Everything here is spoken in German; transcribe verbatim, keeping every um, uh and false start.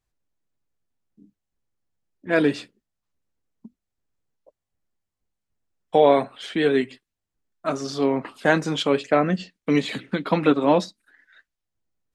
Ehrlich. Boah, schwierig. Also so Fernsehen schaue ich gar nicht. Für mich komplett raus.